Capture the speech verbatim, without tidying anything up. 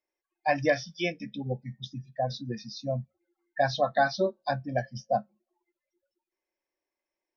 Al día siguiente tuvo que justificar su decisión, caso a caso, ante la Gestapo.